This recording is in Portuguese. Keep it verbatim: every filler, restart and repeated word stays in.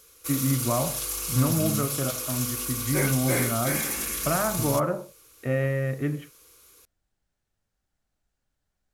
igual, não houve alteração de pedido, não houve nada. Para agora, é, eles